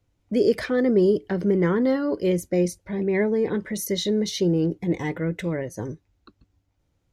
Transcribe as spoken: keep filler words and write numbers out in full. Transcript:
The economy of Minano is based primarily on precision machining and agro-tourism.